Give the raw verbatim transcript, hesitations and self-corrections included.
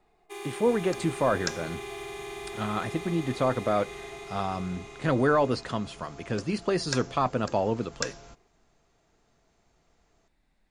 Before we get too far here, Ben, uh, I think we need to talk about um, kind of where all this comes from, because these places are popping up all over the place.